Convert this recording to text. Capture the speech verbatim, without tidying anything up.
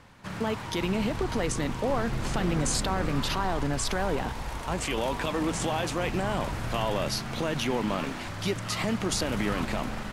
Like getting a hip replacement or funding a starving child in Australia. I feel all covered with flies right now. Call us, pledge your money, give ten percent of your income.